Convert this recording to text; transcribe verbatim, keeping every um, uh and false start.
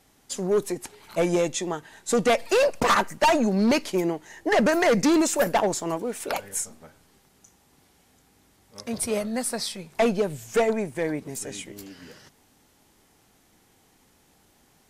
wrote it a year juma. So the impact that you make, you know, never made deal with that was on a reflect. It's necessary. And very, very necessary.